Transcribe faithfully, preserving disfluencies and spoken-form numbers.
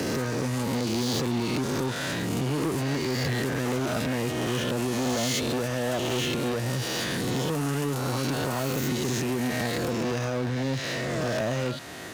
कर रहे हैं गेम रिलेटेड। तो ये उन्होंने एक घंटे पहले ही अपना एक पोस्ट अभी भी लॉन्च किया है या पोस्ट किया है, जिसमें उन्होंने बहुत ही कमाल का फीचर गेम में ऐड कर दिया है। उन्होंने